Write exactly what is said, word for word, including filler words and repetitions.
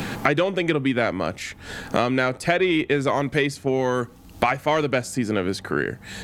I don't think it'll be that much. Um, now, Teddy is on pace for by far the best season of his career.